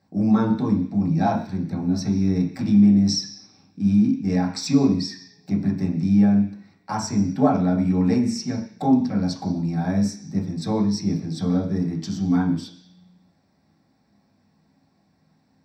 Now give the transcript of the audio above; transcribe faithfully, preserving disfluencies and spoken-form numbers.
un manto de impunidad frente a una serie de crímenes y de acciones que pretendían acentuar la violencia contra las comunidades defensores y defensoras de derechos humanos.